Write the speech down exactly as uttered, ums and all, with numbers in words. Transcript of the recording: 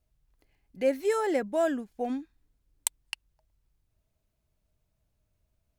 Ɖeviwo le bɔlu ƒom.